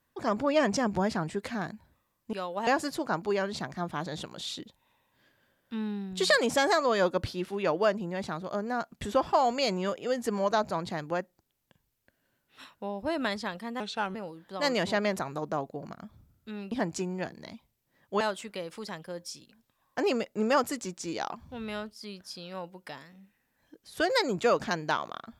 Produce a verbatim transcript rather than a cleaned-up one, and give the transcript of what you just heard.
触感不一样，你竟然不会想去看？有，我要是触感不一样，就想看发生什么事。嗯，就像你身上如果有个皮肤有问题，你会想说，呃，那比如说后面你又因为一直摸到肿起来，你不会？我会蛮想看，但下面我不知道。那你有下面长痘痘过吗？嗯，你很惊人呢、欸。我有去给妇产科挤。啊，你没你没有自己挤哦？我没有自己挤，因为我不敢。所以那你就有看到吗？